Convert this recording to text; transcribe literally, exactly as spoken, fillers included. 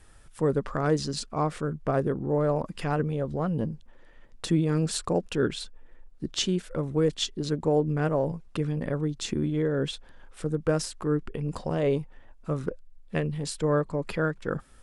for the prizes offered by the Royal Academy of London to young sculptors, the chief of which is a gold medal given every two years for the best group in clay of an historical character.